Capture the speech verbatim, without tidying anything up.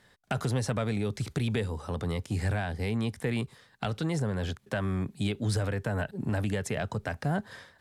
Ako sme sa bavili o tých príbehoch alebo nejakých hrách, hej, niektorí, ale to neznamená, že tam je uzavretá navigácia ako taká,